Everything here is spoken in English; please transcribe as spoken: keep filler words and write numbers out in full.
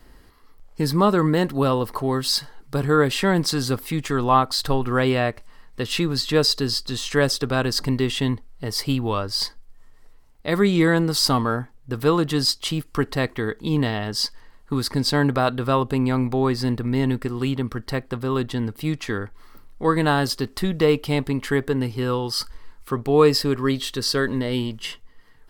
His mother meant well, of course, but her assurances of future locks told Rayak that she was just as distressed about his condition as he was. Every year in the summer, the village's chief protector, Inaz, who was concerned about developing young boys into men who could lead and protect the village in the future, organized a two-day camping trip in the hills for boys who had reached a certain age.